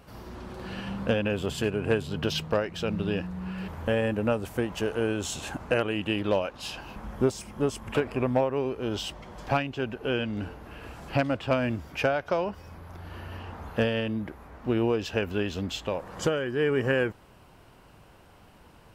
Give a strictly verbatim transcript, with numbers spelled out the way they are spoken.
And as I said, it has the disc brakes under there. And another feature is L E D lights. This, this particular model is painted in Hammertone charcoal, and we always have these in stock. So there we have